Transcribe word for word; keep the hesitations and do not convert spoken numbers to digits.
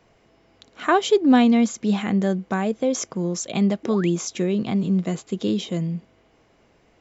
How should minors be handled by their schools and the police during an investigation?